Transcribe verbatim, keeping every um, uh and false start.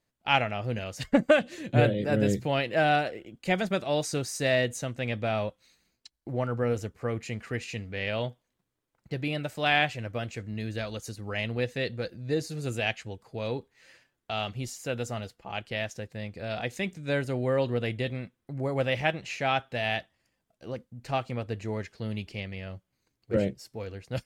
I don't know. Who knows at, right, at right. this point? Uh, Kevin Smith also said something about Warner Brothers approaching Christian Bale to be in The Flash, and a bunch of news outlets just ran with it. But this was his actual quote. Um, he said this on his podcast, I think. Uh, I think that there's a world where they didn't, where, where they hadn't shot that, like talking about the George Clooney cameo. Which, right. Spoilers. No,